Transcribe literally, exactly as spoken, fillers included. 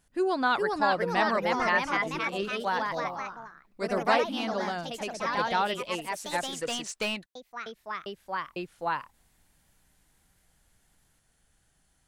Who will not Who recall will not the recall memorable, memorable passage in the A flat ballade, where the right hand alone takes up the dotted eighths after the sustained A flat, A flat, A flat.